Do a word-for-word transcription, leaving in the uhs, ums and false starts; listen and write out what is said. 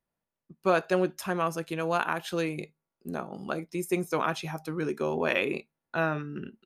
But then with time, I was like, "You know what? Actually, no, like, these things don't actually have to really go away." Um,